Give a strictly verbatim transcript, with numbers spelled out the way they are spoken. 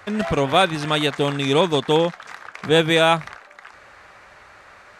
Προβάδισμα για τον Ηρόδοτο, βέβαια